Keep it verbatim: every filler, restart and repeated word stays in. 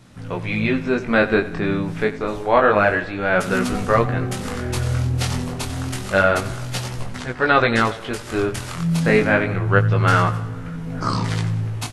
Hope you use this method to fix those water ladders you have that have been broken. Um, if for nothing else, just to save having to rip them out.